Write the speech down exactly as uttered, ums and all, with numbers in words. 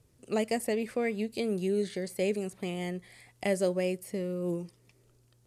like I said before, you can use your savings plan as a way to